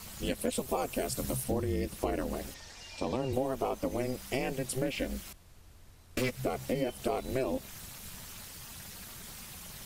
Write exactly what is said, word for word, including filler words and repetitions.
the official podcast of the forty-eighth Fighter Wing. To learn more about the wing and its mission, ape dot a f dot mil